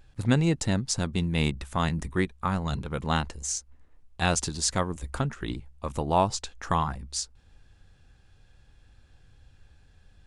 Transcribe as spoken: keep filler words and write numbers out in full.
As many attempts have been made to find the great island of Atlantis as to discover the country of the lost tribes.